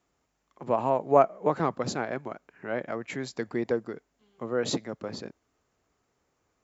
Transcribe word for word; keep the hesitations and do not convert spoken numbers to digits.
about how what what kind of person I am what right I would choose the greater good over a single person